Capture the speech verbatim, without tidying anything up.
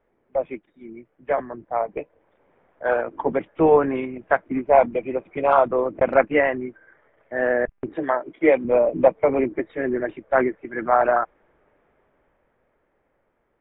da cecchini già montate, eh, copertoni, sacchi di sabbia, filo spinato, terrapieni. Eh, insomma, Kiev dà proprio l'impressione di una città che si prepara